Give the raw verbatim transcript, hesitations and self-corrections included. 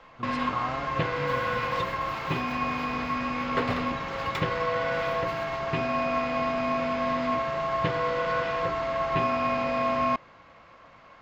It was hard.